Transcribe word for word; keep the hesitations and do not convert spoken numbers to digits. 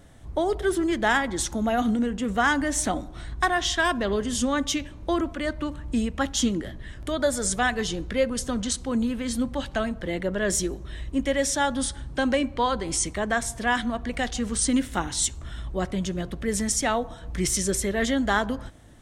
Outras unidades com maior número de vagas são Araxá, Belo Horizonte, Ouro Preto e Ipatinga. Todas as vagas de emprego estão disponíveis no portal Emprega Brasil. Interessados também podem se cadastrar no aplicativo Cine Fácil. O atendimento presencial precisa ser agendado